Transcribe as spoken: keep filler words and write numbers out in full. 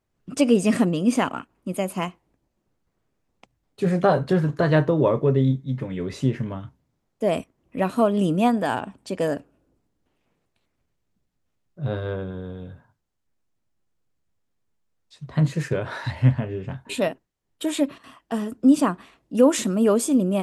这个已经很明显了，你再猜。就是大就是大家都玩过的一一种游戏是吗？对，然后里面的这个呃，是贪吃蛇还是还是啥？是，就是呃，你想有什么游戏里面